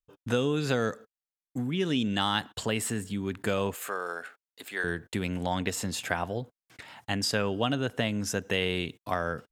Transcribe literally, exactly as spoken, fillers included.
those are really not places you would go for if you're doing long distance travel. And so one of the things that they are